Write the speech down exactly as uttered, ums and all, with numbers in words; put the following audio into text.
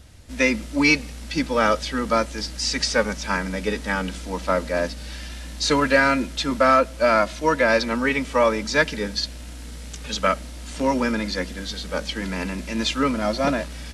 They weed people out through about the sixth, seventh time, and they get it down to four or five guys. So we're down to about uh, four guys, and I'm reading for all the executives. There's about four women executives, there's about three men in, in this room, and I was on a